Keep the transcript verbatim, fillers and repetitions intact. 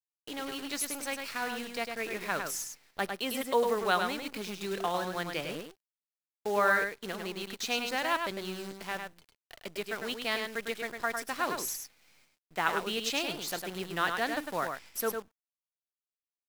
You know, even just things like how you decorate your house. Like, is it overwhelming because you do it all in one day? Or, you know, maybe you could change that up and you have a different weekend for different parts of the house. That would be a change, something you've not done before. So